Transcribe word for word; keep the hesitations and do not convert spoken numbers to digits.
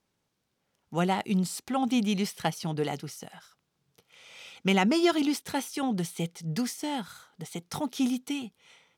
Voilà une splendide illustration de la douceur. Mais la meilleure illustration de cette douceur, de cette tranquillité,